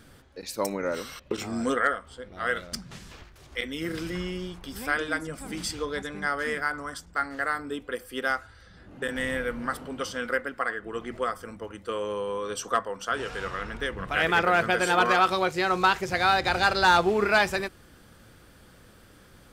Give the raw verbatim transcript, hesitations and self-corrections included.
Estaba muy raro. Pues vale. Muy raro, sí. Vale. A ver, en early quizá el daño físico que tenga Vega no es tan grande y prefiera tener más puntos en el repel para que Kuroki pueda hacer un poquito de su capa un sallo, pero realmente... Bueno, para más Ron, espérate en la parte de abajo con el señor Omag que se acaba de cargar la burra. Está